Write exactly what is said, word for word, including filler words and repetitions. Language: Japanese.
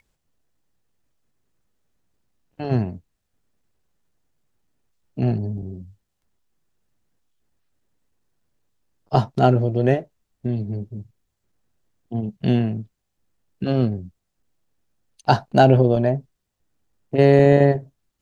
うん。うん。あ、なるほどね。うん、うん、うん、うん、うん。あ、なるほどね。ええ